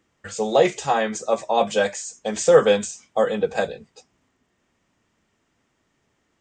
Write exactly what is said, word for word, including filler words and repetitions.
The lifetimes of objects and servants are independent.